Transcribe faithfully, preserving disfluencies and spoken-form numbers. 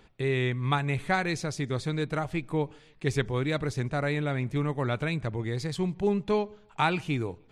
eh, manejar esa situación de tráfico que se podría presentar ahí en la veintiuno con la treinta, porque ese es un punto álgido.